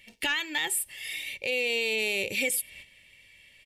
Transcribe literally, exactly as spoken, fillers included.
canas. Eh, Jesús